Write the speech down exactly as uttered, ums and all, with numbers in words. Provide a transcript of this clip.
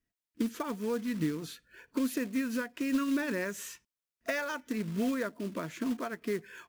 em favor de Deus, concedidos a quem não merece. Ela atribui a compaixão para que